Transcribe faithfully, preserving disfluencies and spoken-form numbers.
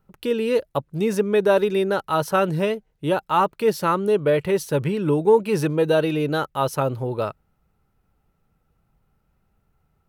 आपके लिए अपनी ज़िम्मेदारी लेना आसान है या आपके सामने बैठे सभी लोगों की ज़िम्मेदारी लेना आसान होगा?